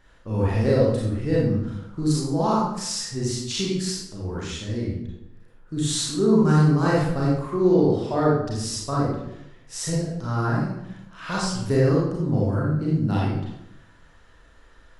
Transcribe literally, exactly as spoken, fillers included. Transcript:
O hail to him whose locks his cheeks o'ershade, who slew my life by cruel hard despite. Said I, hast veiled the morn in night?